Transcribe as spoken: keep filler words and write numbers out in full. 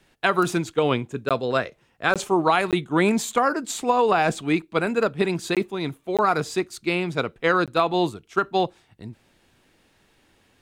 ever since going to Double A. As for Riley Green, started slow last week, but ended up hitting safely in four out of six games, had a pair of doubles, a triple, and